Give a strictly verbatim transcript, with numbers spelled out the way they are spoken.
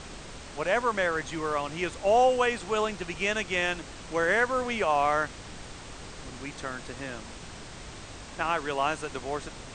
whatever marriage you are on, he is always willing to begin again wherever we are when we turn to him. Now, I realize that divorce